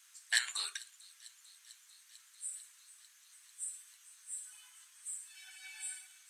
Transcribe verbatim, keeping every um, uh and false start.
and good.